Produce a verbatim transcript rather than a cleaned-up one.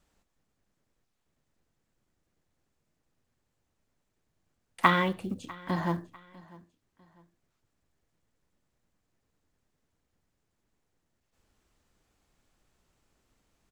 Ah, entendi. Aham.